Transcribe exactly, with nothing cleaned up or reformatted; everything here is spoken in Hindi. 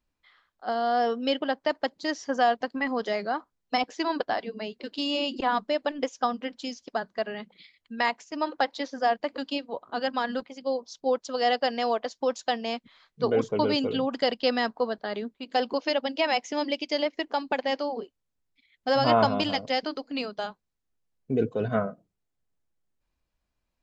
अ, मेरे को लगता है पच्चीस हजार तक में हो जाएगा। मैक्सिमम बता रही हूँ मैं, क्योंकि ये यहाँ पे अपन डिस्काउंटेड चीज की बात कर रहे हैं। मैक्सिमम पच्चीस हजार तक, क्योंकि वो अगर मान लो किसी को स्पोर्ट्स वगैरह करने हैं, वाटर स्पोर्ट्स करने हैं, तो बिल्कुल उसको भी बिल्कुल। इंक्लूड करके मैं आपको बता रही हूँ कि कल को फिर अपन क्या मैक्सिमम लेके चले, फिर कम पड़ता है तो मतलब अगर हाँ कम हाँ भी हाँ। लग जाए तो दुख नहीं होता। बिल्कुल हाँ।